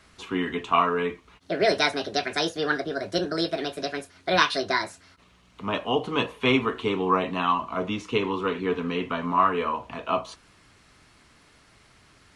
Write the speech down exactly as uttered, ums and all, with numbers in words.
for your guitar rig. It really does make a difference. I used to be one of the people that didn't believe that it makes a difference, but it actually does. My ultimate favorite cable right now are these cables right here. They're made by Mario at Ups.